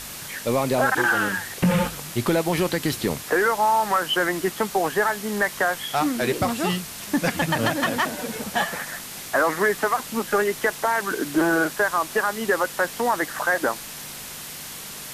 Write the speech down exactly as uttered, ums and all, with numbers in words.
On va avoir un dernier tour quand même. Nicolas, bonjour, ta question. Salut Laurent, moi j'avais une question pour Géraldine Nakache. Ah, elle est partie. Alors je voulais savoir si vous seriez capable de faire un pyramide à votre façon avec Fred.